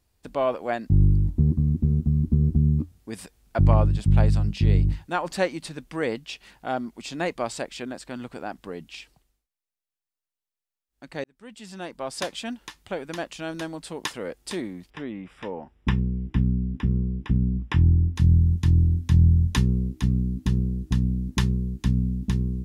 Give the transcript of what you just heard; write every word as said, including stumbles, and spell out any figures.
the bar that went with a bar that just plays on G. And that will take you to the bridge, um, which is an eight bar section. Let's go and look at that bridge. Okay, the bridge is an eight bar section. Play it with the metronome, then we'll talk through it. Two, three, four.